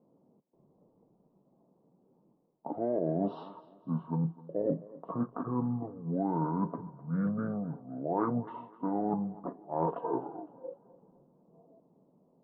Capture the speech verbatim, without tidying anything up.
Cause is an African word meaning limestone plateau.